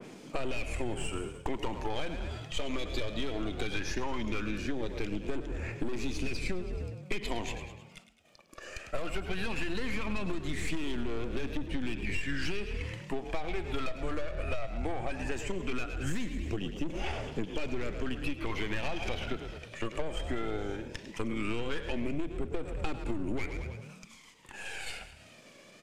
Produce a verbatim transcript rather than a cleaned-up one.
à la France contemporaine, sans m'interdire, le cas échéant, une allusion à telle ou telle législation étrangère. Alors, Monsieur le Président, j'ai légèrement modifié l'intitulé du sujet pour parler de la, la moralisation de la vie politique, et pas de la politique en général, parce que je pense que ça nous aurait emmené peut-être un peu loin.